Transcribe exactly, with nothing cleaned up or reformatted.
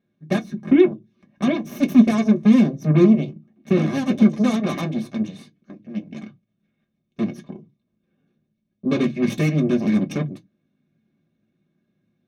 That's cool. I want sixty thousand fans waiting to. No, no, I'm just, I'm just. I mean, yeah, that's cool. But if your stadium doesn't have a choke